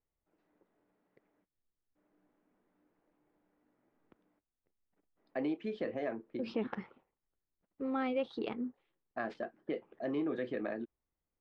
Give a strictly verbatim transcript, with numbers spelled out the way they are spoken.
อันนี้พี่เขียนให้ยังพิโอมพ์เคค่ะ ไม่ได้เขียน อาจจะเขียนอันนี้หนูจะเขียนไหม